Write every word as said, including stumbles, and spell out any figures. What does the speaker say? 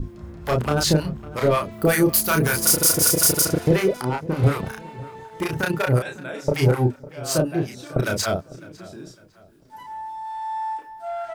पद्मासन र कयौं स्तरका धेरै आत्माहरूमा तीर्थङ्करहरू सन्निहित गर्दछ।